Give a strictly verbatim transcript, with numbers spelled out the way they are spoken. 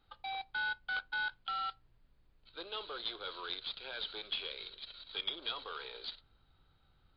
The number you have reached has been changed. The new number is